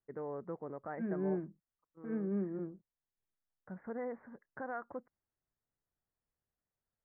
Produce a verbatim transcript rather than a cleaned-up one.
けど、どこの会社も。うんうん。うんうん。うんうん。かそれそれからこっ